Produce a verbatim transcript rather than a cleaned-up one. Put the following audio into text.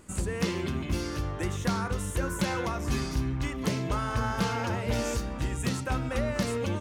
Sei, deixar o seu céu azul.